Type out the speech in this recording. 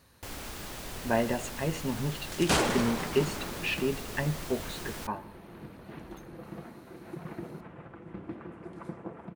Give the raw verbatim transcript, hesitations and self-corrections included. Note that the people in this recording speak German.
Weil das Eis noch nicht dicht genug ist, besteht Einbruchsgefahr.